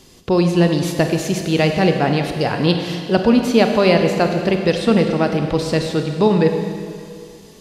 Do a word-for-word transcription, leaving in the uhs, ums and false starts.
islamista che si ispira ai talebani afghani. La polizia ha poi arrestato tre persone trovate in possesso di bombe